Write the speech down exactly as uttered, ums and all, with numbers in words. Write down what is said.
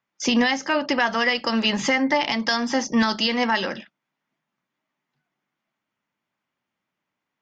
Si no es cautivadora y convincente, entonces no tiene valor.